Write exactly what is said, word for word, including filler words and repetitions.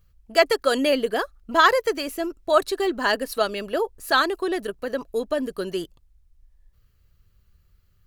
గత కొన్నేళ్లుగా భారతదేశం పోర్చుగల్ భాగస్వామ్యంలో సానుకూల దృక్పథం ఊపందుకుంది.